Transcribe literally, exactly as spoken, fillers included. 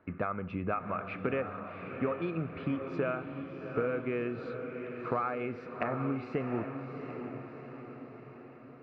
damage you that much. But if you're eating pizza, burgers, fries every single